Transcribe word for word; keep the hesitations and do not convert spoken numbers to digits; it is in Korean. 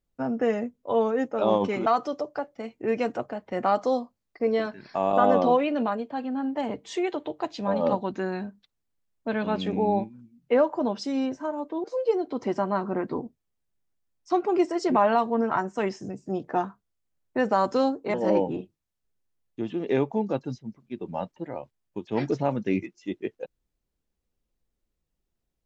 아 네. 어 일단 어 오케이. 그 나도 똑같아. 의견 똑같아. 나도 그냥 나는 아. 더위는 많이 타긴 한데 추위도 똑같이 많이 어. 타거든. 그래 가지고 음. 에어컨 없이 살아도 선풍기는 또 되잖아 그래도. 선풍기 쓰지 그 말라고는 안 써 있으니까. 그래서 나도 에어 어. 달기. 요즘 에어컨 같은 선풍기도 많더라. 뭐 좋은 거 사면 되겠지.